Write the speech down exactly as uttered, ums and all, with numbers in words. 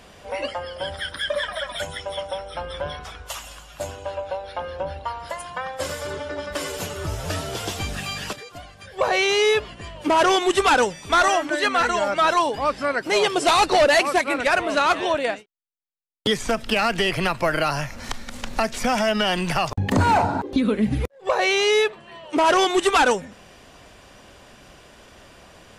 भाई मारो मुझे, मारो मारो मुझे, मारो मारो। नहीं ये मजाक हो रहा है, एक सेकंड यार, मजाक हो रहा है। ये सब क्या देखना पड़ रहा है? अच्छा है मैं अंधा हूँ। भाई मारो मुझे, मारो।